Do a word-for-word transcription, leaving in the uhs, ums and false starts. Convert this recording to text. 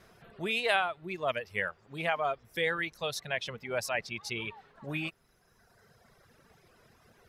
We uh, we love it here. We have a very close connection with U S I T T. We